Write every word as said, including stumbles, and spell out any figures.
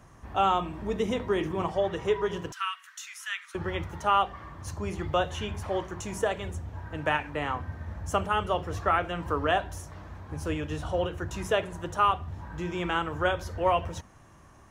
Um, with the hip bridge, we want to hold the hip bridge at the top for two seconds. We bring it to the top, squeeze your butt cheeks, hold for two seconds, and back down. Sometimes I'll prescribe them for reps, and so you'll just hold it for two seconds at the top, do the amount of reps, or I'll prescribe